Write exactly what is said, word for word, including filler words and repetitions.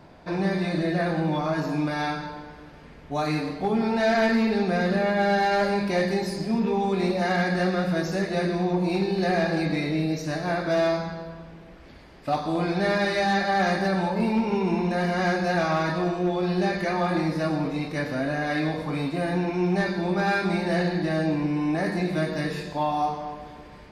نجد له عزما وإذ قلنا للملائكة اسجدوا لآدم فسجدوا إلا إبليس أبى فقلنا يا آدم إن هذا عدو لك ولزوجك فلا يخرجنكما من الجنة فتشقى